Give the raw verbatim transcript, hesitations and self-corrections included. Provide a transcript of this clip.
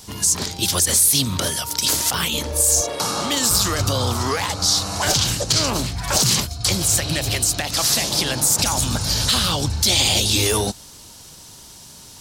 It was a symbol of defiance. Miserable wretch! Insignificant speck of feculent scum! How dare you!